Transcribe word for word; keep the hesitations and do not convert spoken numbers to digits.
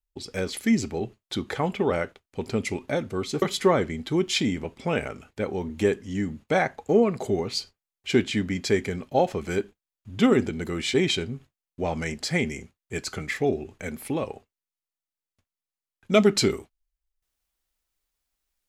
as feasible to counteract potential adverse effects, striving to achieve a plan that will get you back on course should you be taken off of it during the negotiation while maintaining its control and flow. Number two,